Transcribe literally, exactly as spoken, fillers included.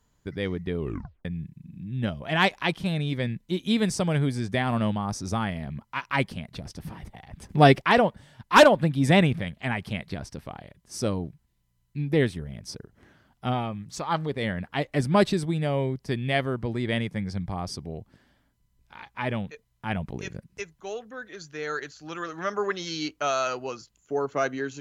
that they would do it. And no. And I, I can't even, even someone who's as down on Omos as I am, I, I can't justify that. Like, I don't, I don't think he's anything, and I can't justify it. So there's your answer. Um, so I'm with Aaron. I, as much as we know to never believe anything's impossible, I, I don't, I don't believe if, it. If Goldberg is there, it's literally, remember when he uh, was four or five years